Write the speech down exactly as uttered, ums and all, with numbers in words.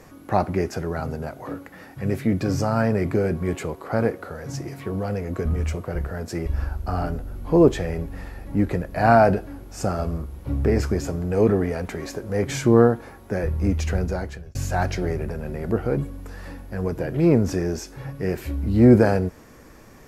propagates it around the network. And if you design a good mutual credit currency, if you're running a good mutual credit currency on Holochain, you can add some, basically some notary entries that make sure that each transaction is saturated in a neighborhood. And what that means is if you then